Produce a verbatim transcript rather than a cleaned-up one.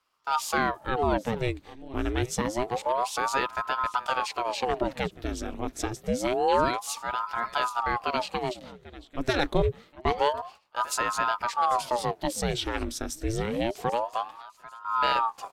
Vissza amúgy pedig majdnem egy százalékos plusz, ezért vetemli a kereskedési napot kétezer-hatszáztizennyolc, főleg kezdemű kereskedés. A Telekom pedig egy százalékos mínusz hozott össze és háromszáztizenhét forinton ment.